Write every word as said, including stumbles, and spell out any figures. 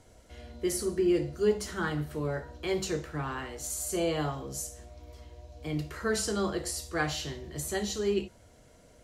This will be a good time for enterprise, sales, and personal expression. Essentially,